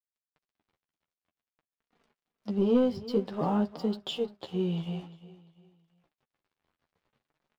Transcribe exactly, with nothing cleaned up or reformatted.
двести двадцать четыре